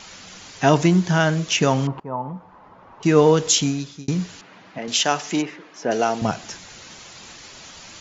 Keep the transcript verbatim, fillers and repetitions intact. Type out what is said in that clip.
Alvin Tan Cheong Kheng, Teo Chee Hean, and Shaffiq Selamat.